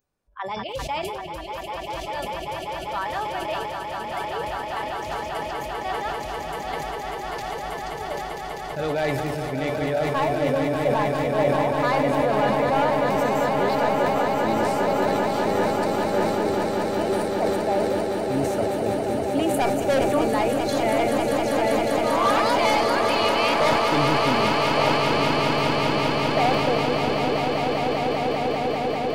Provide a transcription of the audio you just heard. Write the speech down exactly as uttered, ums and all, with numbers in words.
అలాగే daily follow అవ్వండి. Hello guys, this is Vinay Kuya. Hi, this is Please subscribe to like, share, and share.